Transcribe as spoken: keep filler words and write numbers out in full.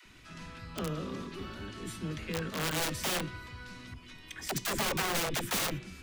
uh, it's not here, or let's say sixty-four by eighty-five